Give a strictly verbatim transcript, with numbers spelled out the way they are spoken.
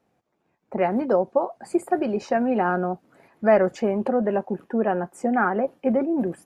Tre anni dopo si stabilisce a Milano, vero centro della cultura nazionale e dell'industria.